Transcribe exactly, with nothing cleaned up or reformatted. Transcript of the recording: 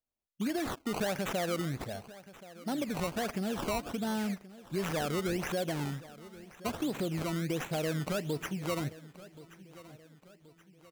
دیگه داشت دوچرخه سواری میکرد. من با دوچرخه از کنار ساق شدم، یه ذره بهش زدم. وقتی افتاد زمین بهش فرار میکرد با چوب زدم